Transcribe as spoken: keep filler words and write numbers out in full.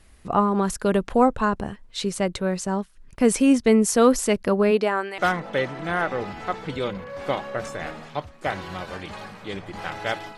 All must go to poor Papa, she said to herself, because he's been so sick away down there. ตั้งเป็นหน้าโรงภาพยนตร์เกาะกระแสท็อปกันมาผลิตอย่าลืมติดตามครับ